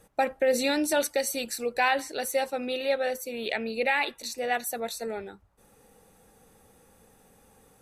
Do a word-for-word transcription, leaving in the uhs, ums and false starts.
Per pressions dels cacics locals, la seva família va decidir emigrar i traslladar-se a Barcelona.